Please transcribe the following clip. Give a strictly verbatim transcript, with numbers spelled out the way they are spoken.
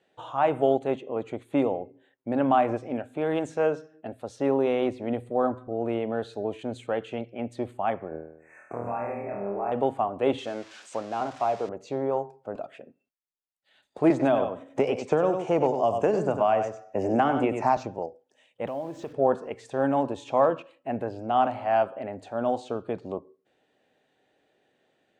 High voltage electric field minimizes interferences and facilitates uniform polymer solution stretching into fiber, providing a reliable foundation for nanofiber material production. Please note, the external cable of this device is non-detachable. It only supports external discharge and does not have an internal circuit loop.